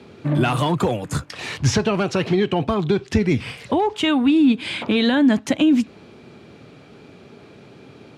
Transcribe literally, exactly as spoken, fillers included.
La rencontre. dix-sept heures vingt-cinq minutes, on parle de télé. Oh que oui! Et là, notre invité